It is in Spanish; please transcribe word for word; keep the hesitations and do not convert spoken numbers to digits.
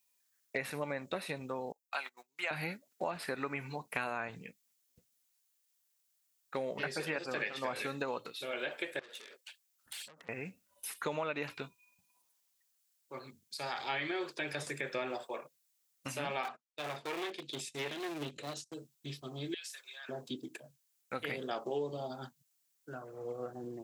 ese momento haciendo algún viaje o hacer lo mismo cada año. Como una especie de renovación de votos. La verdad es que está chido. Ok. ¿Cómo lo harías tú? Pues, o sea, a mí me gustan casi que todas las formas. Uh-huh. O sea, la, o sea, la forma que quisieran en mi casa, mi familia, sería la típica. Okay. Eh, la boda, la boda en